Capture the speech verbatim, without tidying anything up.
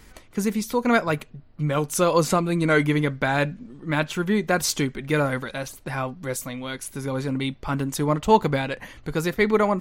Because if he's talking about, like, Meltzer or something, you know, giving a bad match review, that's stupid. Get over it. That's how wrestling works. There's always going to be pundits who want to talk about it. Because if people don't want